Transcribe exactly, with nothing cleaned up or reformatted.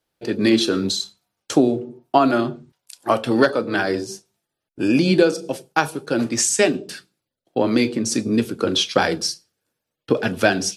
United Nations to honor or to recognize leaders of African descent who are making significant strides to advance